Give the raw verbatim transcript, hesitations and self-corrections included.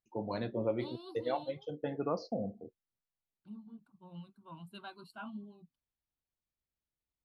como é, então já vi que você Uhum. realmente entende do assunto. É muito bom, muito bom. Você vai gostar muito.